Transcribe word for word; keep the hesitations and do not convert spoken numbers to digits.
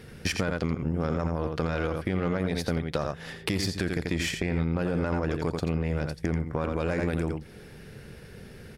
ismertem, nyilván nem hallottam erről a filmről, megnéztem itt a készítőket is, én nagyon nem vagyok otthon a német filmiparban, a legnagyobb